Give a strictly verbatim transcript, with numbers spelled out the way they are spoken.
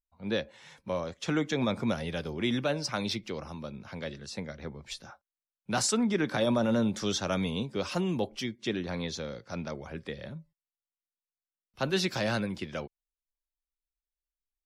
근데 뭐 철학적만큼은 아니라도 우리 일반 상식적으로 한번 한 가지를 생각을 해봅시다. 낯선 길을 가야만 하는 두 사람이 그 한 목적지를 향해서 간다고 할 때 반드시 가야 하는 길이라고